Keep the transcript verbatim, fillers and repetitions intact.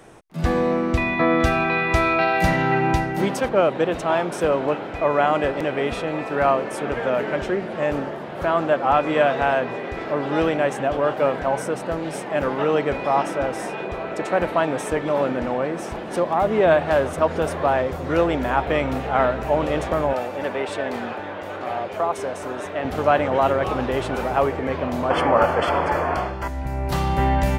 We took a bit of time to look around at innovation throughout sort of the country and found that Avia had a really nice network of health systems and a really good process to try to find the signal in the noise. So Avia has helped us by really mapping our own internal innovation uh, processes and providing a lot of recommendations about how we can make them much more efficient.